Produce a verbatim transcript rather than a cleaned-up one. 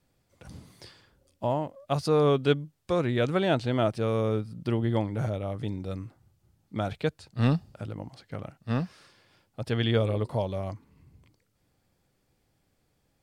Ja, alltså det började väl egentligen med att jag drog igång det här Vinden-märket. Mm. Eller vad man ska kalla det. Mm. Att jag ville göra lokala